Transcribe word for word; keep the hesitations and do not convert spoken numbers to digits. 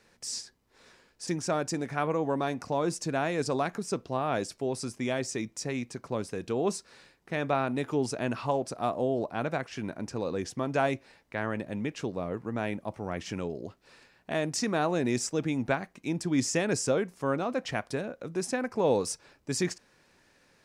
Sing sites in the capital remain closed today as a lack of supplies forces the A C T to close their doors. Canberra, Nichols and Holt are all out of action until at least Monday. Garran and Mitchell, though, remain operational. And Tim Allen is slipping back into his Santa suit for another chapter of the Santa Claus. The sixth